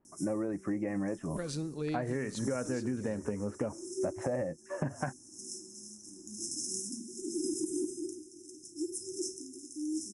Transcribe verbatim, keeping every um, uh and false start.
No really pregame ritual. Presently. I hear you. Just go out there and do the damn thing. Let's go. That's it.